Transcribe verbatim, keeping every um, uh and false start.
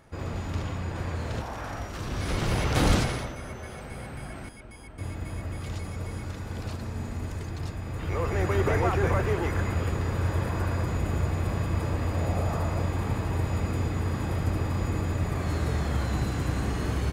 Нужны боеприпасы, противник.